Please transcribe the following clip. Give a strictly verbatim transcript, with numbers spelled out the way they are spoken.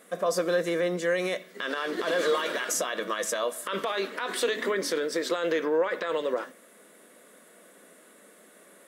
the possibility of injuring it, and I'm, I don't like that side of myself. And by absolute coincidence, it's landed right down on the rat.